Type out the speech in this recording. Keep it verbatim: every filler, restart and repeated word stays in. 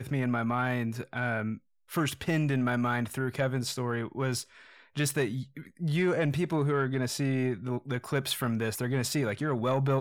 with me in my mind, um, first pinned in my mind through Kevin's story was just that you and people who are going to see the, the clips from this, they're going to see like you're a well-built